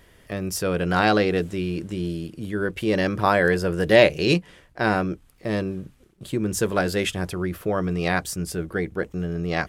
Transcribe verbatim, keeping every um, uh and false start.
And so it annihilated the the European empires of the day, um, and human civilization had to reform in the absence of Great Britain and in the